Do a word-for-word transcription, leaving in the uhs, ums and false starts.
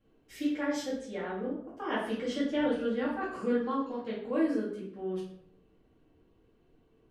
Ficar chateado, opá, fica chateado, as pessoas dizem, opá, correu mal qualquer coisa, tipo,